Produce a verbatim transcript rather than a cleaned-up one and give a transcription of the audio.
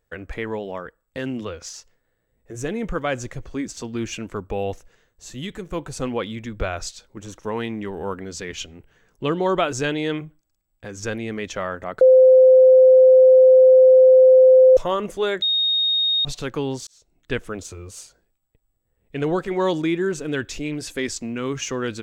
and payroll are endless. And Xenium provides a complete solution for both, so you can focus on what you do best, which is growing your organization. Learn more about Xenium at xenium h r dot com. Conflict, obstacles, differences. In the working world, leaders and their teams face no shortage of